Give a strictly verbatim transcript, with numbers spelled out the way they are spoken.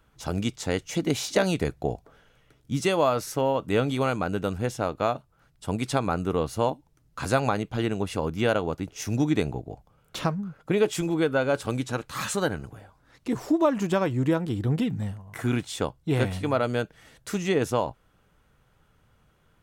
전기차의 최대 시장이 됐고 이제 와서 내연기관을 만들던 회사가 전기차 만들어서 가장 많이 팔리는 곳이 어디야라고 봤더니 중국이 된 거고. 참. 그러니까 중국에다가 전기차를 다 쏟아내는 거예요. 후발주자가 유리한 게 이런 게 있네요. 그렇죠. 예. 그러니까 쉽게 말하면 투지에서